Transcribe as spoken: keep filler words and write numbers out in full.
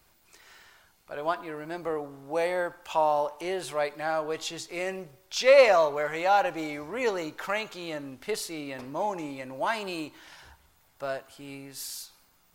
But I want you to remember where Paul is right now, which is in jail, where he ought to be really cranky and pissy and moany and whiny, but he's